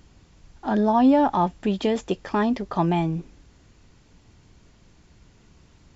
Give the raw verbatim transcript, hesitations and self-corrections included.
A lawyer of Bridges declined to comment